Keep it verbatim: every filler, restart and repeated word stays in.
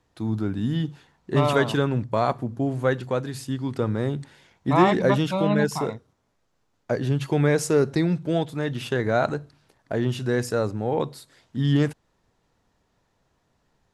tudo ali. A gente vai Ah, tirando um papo, o povo vai de quadriciclo também. E ah, daí que a gente bacana, começa, cara. a gente começa, tem um ponto, né, de chegada. A gente desce as motos e